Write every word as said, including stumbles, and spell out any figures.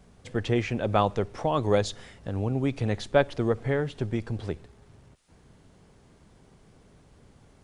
Transportation about their progress and when we can expect the repairs to be complete.